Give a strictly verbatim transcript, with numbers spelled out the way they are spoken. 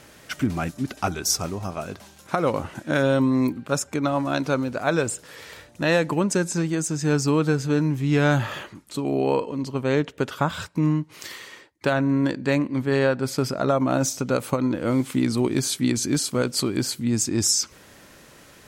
Spiel meint mit alles. Hallo Harald. Hallo. Ähm, was genau meint er mit alles? Naja, grundsätzlich ist es ja so, dass wenn wir so unsere Welt betrachten, dann denken wir ja, dass das Allermeiste davon irgendwie so ist, wie es ist, weil es so ist, wie es ist.